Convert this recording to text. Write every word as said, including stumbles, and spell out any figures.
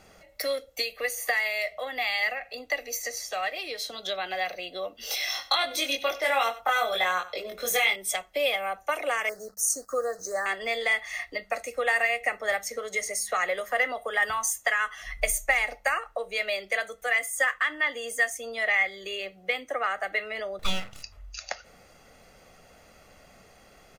Tutti, questa è On Air, interviste e storie, io sono Giovanna D'Arrigo. Oggi vi porterò a Paola in Cosenza per parlare di psicologia, nel, nel particolare campo della psicologia sessuale. Lo faremo con la nostra esperta, ovviamente, la dottoressa Annalisa Signorelli. Ben trovata, benvenuta.